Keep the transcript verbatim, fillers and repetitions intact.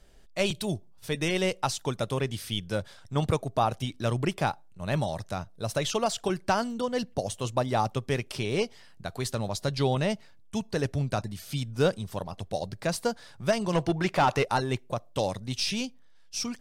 Ehi tu, fedele ascoltatore di Feed, non preoccuparti, la rubrica non è morta, la stai solo ascoltando nel posto sbagliato, perché da questa nuova stagione tutte le puntate di Feed in formato podcast vengono pubblicate alle quattordici sul